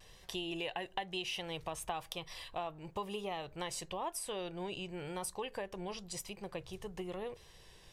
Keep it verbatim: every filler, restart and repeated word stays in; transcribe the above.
или обещанные поставки повлияют на ситуацию, ну и насколько это может действительно какие-то дыры